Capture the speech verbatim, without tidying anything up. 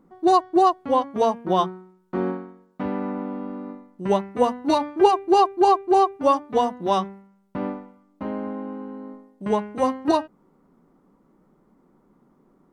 喔喔喔喔喔，喔喔喔喔喔喔喔喔喔喔，喔喔喔。